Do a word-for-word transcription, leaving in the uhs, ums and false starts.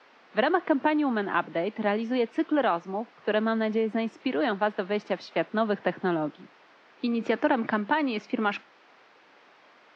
W ramach kampanii Women Update realizuję cykl rozmów, które mam nadzieję zainspirują Was do wejścia w świat nowych technologii. Inicjatorem kampanii jest firma